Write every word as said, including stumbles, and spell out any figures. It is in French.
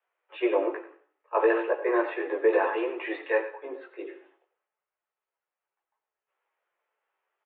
Geelong traverse la péninsule de Bellarine jusqu'à Queenscliff.